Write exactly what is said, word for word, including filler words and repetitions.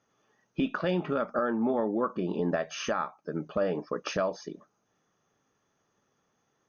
He claimed to have earned more working in that shop than playing for Chelsea.